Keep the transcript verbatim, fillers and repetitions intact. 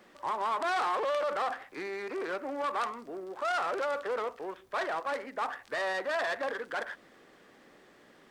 Амалорода, или дуагам буха, тера пустая гайда, ведер гар.